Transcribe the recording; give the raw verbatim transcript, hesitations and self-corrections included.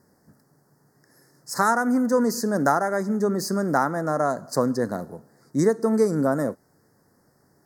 사람 힘 좀 있으면, 나라가 힘 좀 있으면 남의 나라 전쟁하고 이랬던 게 인간의